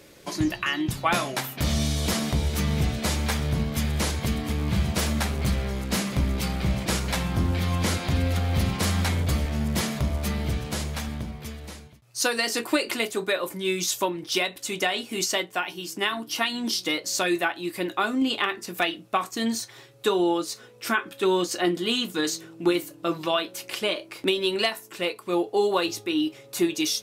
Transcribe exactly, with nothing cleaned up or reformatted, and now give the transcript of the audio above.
two thousand twelve. So there's a quick little bit of news from Jeb today, who said that he's now changed it so that you can only activate buttons, doors, trapdoors and levers with a right click, meaning left click will always be to destroy.